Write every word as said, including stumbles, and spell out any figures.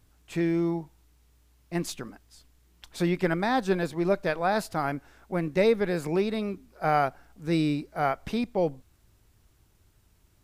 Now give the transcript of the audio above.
two instruments. So you can imagine, as we looked at last time, when David is leading uh, the uh, people